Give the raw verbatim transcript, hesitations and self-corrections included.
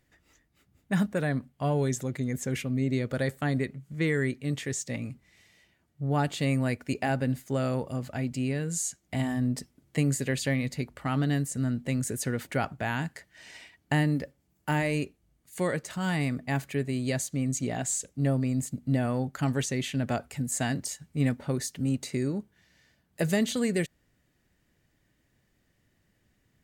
Not that I'm always looking at social media, but I find it very interesting watching like the ebb and flow of ideas and things that are starting to take prominence and then things that sort of drop back. And I, for a time after the yes means yes, no means no conversation about consent, you know, post Me Too, eventually there's